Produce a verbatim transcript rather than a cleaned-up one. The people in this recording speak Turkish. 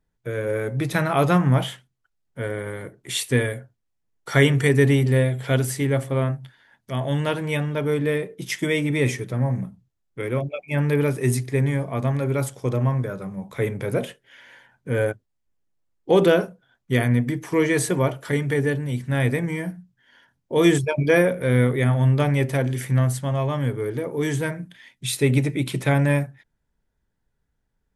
Ee, bir tane adam var. Ee, işte kayınpederiyle, karısıyla falan. Yani onların yanında böyle iç güvey gibi yaşıyor, tamam mı? Böyle onların yanında biraz ezikleniyor. Adam da biraz kodaman bir adam, o kayınpeder. Ee, O da yani bir projesi var. Kayınpederini ikna edemiyor. O yüzden de e, yani ondan yeterli finansman alamıyor böyle. O yüzden işte gidip iki tane